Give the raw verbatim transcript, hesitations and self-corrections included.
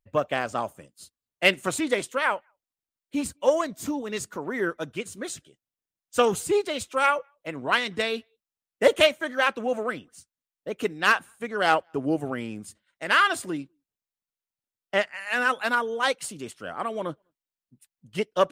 Buckeyes offense. And for C J Stroud, he's oh and two in his career against Michigan. So C J Stroud and Ryan Day, they can't figure out the Wolverines. They cannot figure out the Wolverines. And honestly, and, and I and I like C J Stroud. I don't want to get up